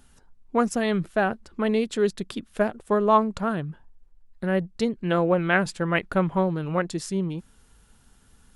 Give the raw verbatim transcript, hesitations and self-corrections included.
Once I am fat, my nature is to keep fat for a long time, and I didn't know when master might come home and want to see me.